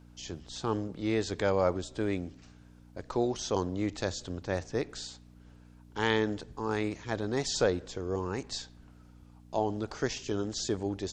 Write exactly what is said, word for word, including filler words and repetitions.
Some years ago I was doing a course on New Testament ethics, and I had an essay to write on the Christian and civil